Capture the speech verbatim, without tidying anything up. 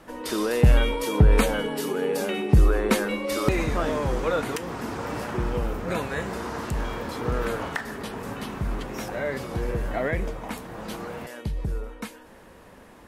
two A M, two A M, two A M, two A M, two A M. Oh, what up, dude? What's going on, man? Sure. Sir, y'all ready?